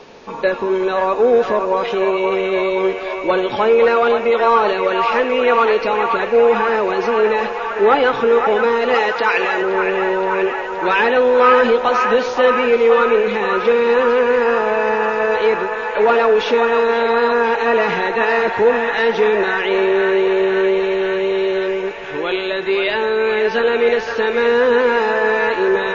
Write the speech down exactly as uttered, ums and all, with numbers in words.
ربكم لرؤوف رحيم والخيل والبغال والحمير لتركبوها وزينة ويخلق ما لا تعلمون وعلى الله قصد السبيل ومنها جائر ولو شاء لهداكم أجمعين هو الذي أنزل من السماء